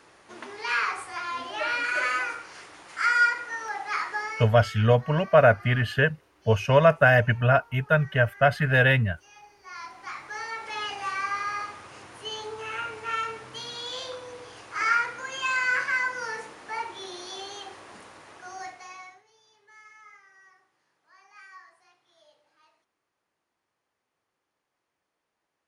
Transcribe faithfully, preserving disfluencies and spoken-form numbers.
Το Βασιλόπουλο παρατήρησε πως όλα τα έπιπλα ήταν και αυτά σιδερένια.